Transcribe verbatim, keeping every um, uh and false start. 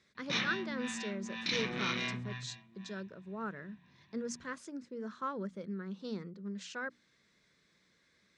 I had gone downstairs at three o'clock to fetch a jug of water and was passing through the hall with it in my hand when a sharp